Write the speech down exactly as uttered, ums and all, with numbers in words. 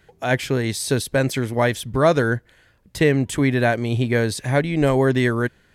Actually, so Spencer's wife's brother, Tim, tweeted at me. He goes, how do you know where the original